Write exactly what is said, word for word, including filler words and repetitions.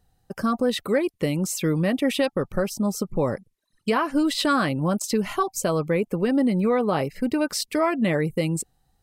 Accomplish great things through mentorship or personal support. Yahoo Shine wants to help celebrate the women in your life who do extraordinary things